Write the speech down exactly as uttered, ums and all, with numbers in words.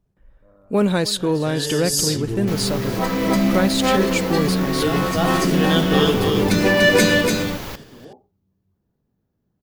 One high school lies directly within the suburb, Christ Church Boys High School.